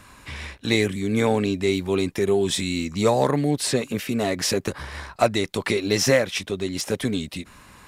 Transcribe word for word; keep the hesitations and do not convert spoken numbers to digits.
le riunioni dei volenterosi di Hormuz. Infine Hegseth ha detto che l'esercito degli Stati Uniti